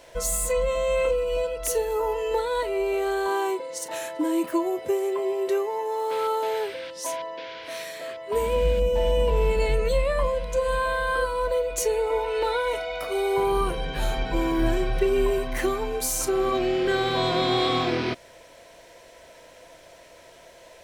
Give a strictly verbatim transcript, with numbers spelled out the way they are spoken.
See into my eyes like open doors, leading you down into my core, where I become so